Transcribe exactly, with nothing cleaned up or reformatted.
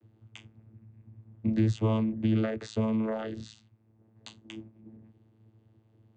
This one be like sunrise.